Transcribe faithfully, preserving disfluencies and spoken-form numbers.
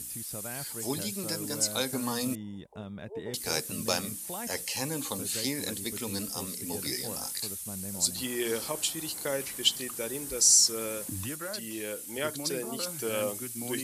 Wo liegen denn ganz allgemein Möglichkeiten beim Erkennen von Fehlentwicklungen am Immobilienmarkt? Also die Hauptschwierigkeit besteht darin, dass äh, die Märkte nicht äh, durch